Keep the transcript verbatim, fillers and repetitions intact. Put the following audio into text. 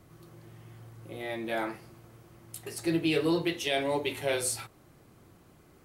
And um, it's going to be a little bit general because